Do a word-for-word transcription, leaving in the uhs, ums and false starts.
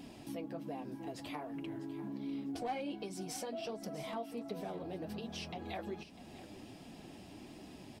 think of them as character. Play is essential to the healthy development of each and every